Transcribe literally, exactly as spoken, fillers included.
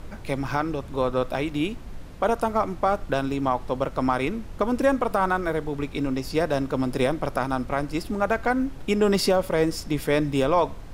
kemhan titik go titik i d, pada tanggal empat dan lima Oktober kemarin, Kementerian Pertahanan Republik Indonesia dan Kementerian Pertahanan Prancis mengadakan Indonesia-France Defense Dialogue